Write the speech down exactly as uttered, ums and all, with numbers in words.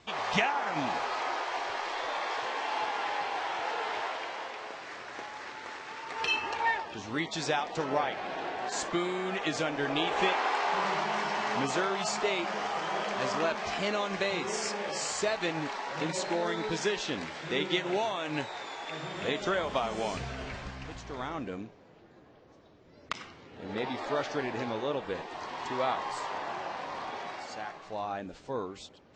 Got him. Just reaches out to right. Spoon is underneath it. Missouri State has left ten on base, seven in scoring position. They get one. They trail by one. Pitched around him and maybe frustrated him a little bit. Two outs. Sack fly in the first.